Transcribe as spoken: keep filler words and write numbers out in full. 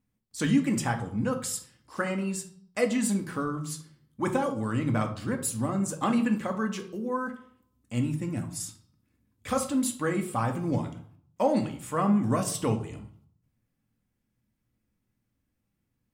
So you can tackle nooks, crannies, edges, and curves without worrying about drips, runs, uneven coverage, or anything else. Custom Spray five in one, only from Rust-Oleum.